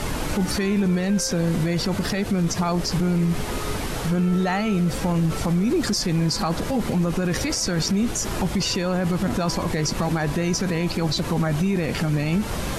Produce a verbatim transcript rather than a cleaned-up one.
voor vele mensen, weet je, op een gegeven moment houdt hun, hun lijn van familiegeschiedenis houdt op. Omdat de registers niet officieel hebben verteld van oké, okay, ze komen uit deze regio of ze komen uit die regio. Nee,